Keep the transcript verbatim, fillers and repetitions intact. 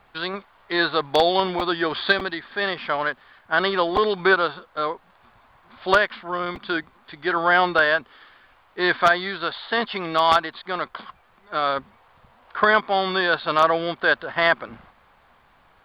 is a bowline with a Yosemite finish on it. I need a little bit of uh, flex room to, to get around that. If I use a cinching knot, it's going to uh, crimp on this, and I don't want that to happen.